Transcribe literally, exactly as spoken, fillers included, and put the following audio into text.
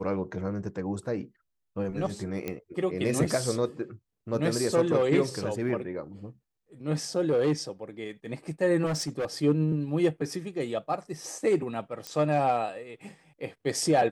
por algo que realmente te gusta y obviamente no, tiene, creo en que ese no caso es, no, te, no, no tendrías otra opción eso, que recibir, porque, digamos, ¿no? No es solo eso, porque tenés que estar en una situación muy específica y aparte ser una persona eh, especial